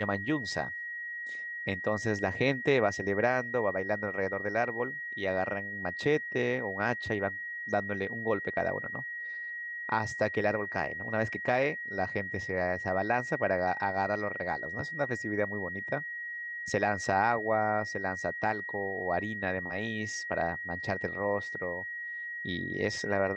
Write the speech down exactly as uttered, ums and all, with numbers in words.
llaman yunza. Entonces la gente va celebrando, va bailando alrededor del árbol y agarran un machete o un hacha y van dándole un golpe cada uno, ¿no? Hasta que el árbol cae, ¿no? Una vez que cae, la gente se, se abalanza para aga- agarrar los regalos, ¿no? Es una festividad muy bonita. Se lanza agua, se lanza talco o harina de maíz para mancharte el rostro y es la verdad.